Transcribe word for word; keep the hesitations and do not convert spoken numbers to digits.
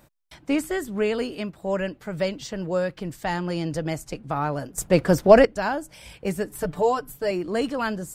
This is really important prevention work in family and domestic violence, because what it does is it supports the legal understanding